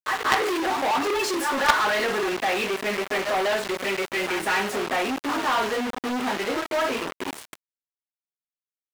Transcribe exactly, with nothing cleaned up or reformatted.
అది దీంట్లో కాంబినేషన్స్ కూడా అవైలబుల్ ఉంటాయి. Different different colours, different different designs ఉంటాయి. Two thousand two hundred forty rupees.